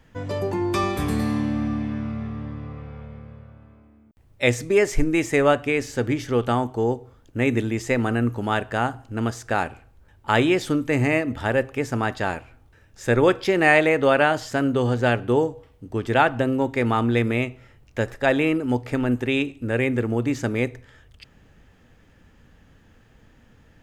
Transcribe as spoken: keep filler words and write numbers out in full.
S B S Hindi सेवा के सभी श्रोताओं को नई दिल्ली से मनन कुमार का नमस्कार। आइए सुनते हैं भारत के समाचार। सर्वोच्च न्यायालय द्वारा सन दो हज़ार दो गुजरात दंगों के मामले में तत्कालीन मुख्यमंत्री नरेंद्र मोदी समेत